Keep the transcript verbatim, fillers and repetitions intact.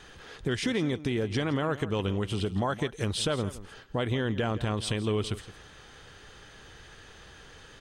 They're shooting at the uh, Gen America building, which is at Market and seventh, right here in downtown Saint Louis. If